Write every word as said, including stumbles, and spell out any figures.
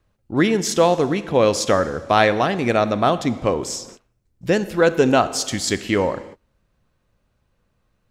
Reinstall the recoil starter by aligning it on the mounting posts. Then thread the nuts to secure.